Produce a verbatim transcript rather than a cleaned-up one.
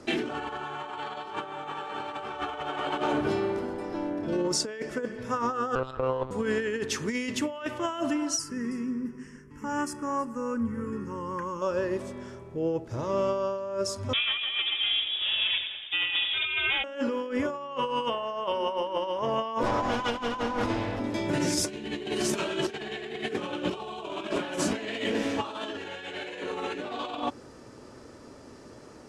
O sacred path of which we joyfully sing, Pasch of the new life, O Pasch. Hallelujah. This is the day the Lord has made. Hallelujah.